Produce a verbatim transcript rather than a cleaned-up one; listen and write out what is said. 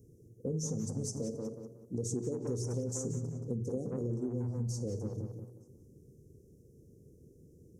Onze anys més tard, la ciutat de Stralsund entrà a la Lliga Hanseàtica.